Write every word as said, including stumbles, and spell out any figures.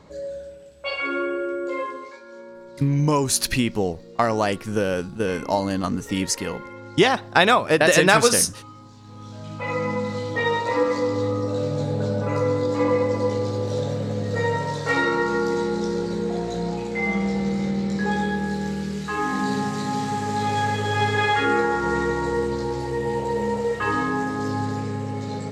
Most people are like the the all in on the Thieves Guild. Yeah, I know. That's and that was